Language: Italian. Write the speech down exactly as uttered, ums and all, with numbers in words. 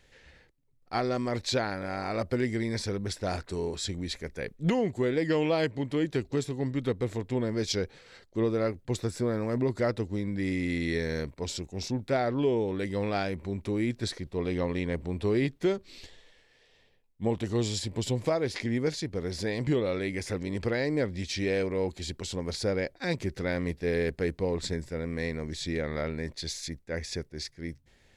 alla Marciana, alla Pellegrina sarebbe stato seguisca te. Dunque legaonline punto it, questo computer per fortuna invece quello della postazione non è bloccato, quindi eh, posso consultarlo. legaonline punto it, scritto legaonline punto it. Molte cose si possono fare, iscriversi per esempio la Lega Salvini Premier, dieci euro che si possono versare anche tramite PayPal senza nemmeno vi sia la necessità che siate iscritti